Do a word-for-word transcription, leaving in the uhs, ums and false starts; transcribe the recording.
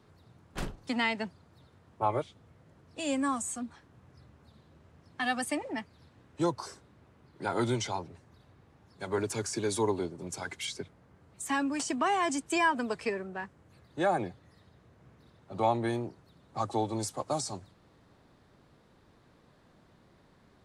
Günaydın. Ne haber? İyi, ne olsun. Araba senin mi? Yok. Ya ödünç aldım. Ya böyle taksiyle zor oluyor dedim takip işleri. Sen bu işi bayağı ciddiye aldın bakıyorum ben. Yani. Ya Doğan Bey'in haklı olduğunu ispatlarsam.